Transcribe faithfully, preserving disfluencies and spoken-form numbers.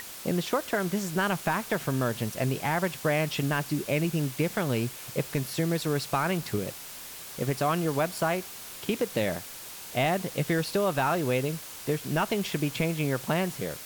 In the short term, this is not a factor for merchants, and the average brand should not do anything differently if consumers are responding to it. If it's on your website, keep it there. And if you're still evaluating, there's nothing should be changing your plans here.